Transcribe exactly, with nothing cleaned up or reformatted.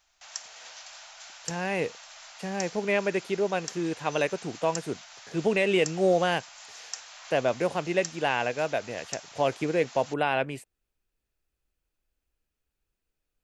ใช่ใช่พวกเนี้ยมันจะคิดว่ามันคือทำอะไรก็ถูกต้องที่สุดคือพวกเนี้ยเรียนโง่มากแต่แบบด้วยความที่เล่นกีฬาแล้วก็แบบเนี้ยพอคิดว่าตัวเองป๊อปปูล่าแล้วมี